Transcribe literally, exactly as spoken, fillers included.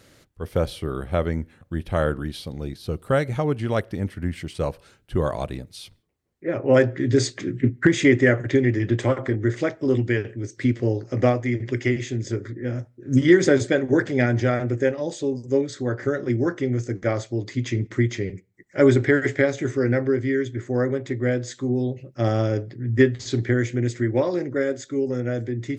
professor, having retired recently. So, Craig, how would you like to introduce yourself to our audience? Yeah, well, I just appreciate the opportunity to talk and reflect a little bit with people about the implications of uh, the years I've spent working on John, but then also those who are currently working with the gospel, teaching, preaching. I was a parish pastor for a number of years before I went to grad school, uh, did some parish ministry while in grad school, and I've been teaching